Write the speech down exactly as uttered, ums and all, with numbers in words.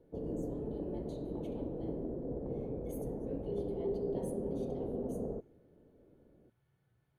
die gesunden Menschenverstand nennen, ist in Wirklichkeit das Nicht-Erfassen.